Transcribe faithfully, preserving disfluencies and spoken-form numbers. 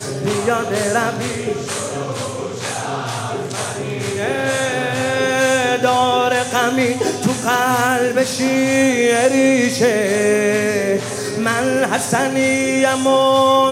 Dio della vita دار غمی تو قلب شیریشه من حسنیم و